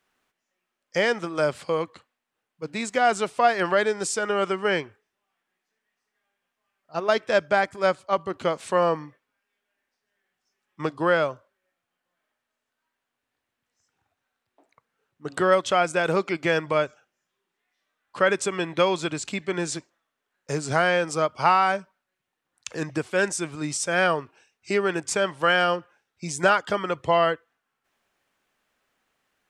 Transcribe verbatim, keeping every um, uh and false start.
and the left hook. But these guys are fighting right in the center of the ring. I like that back left uppercut from McGrail. McGrail tries that hook again, but credit to Mendoza that's keeping his, his hands up high and defensively sound. Here in the tenth round, he's not coming apart.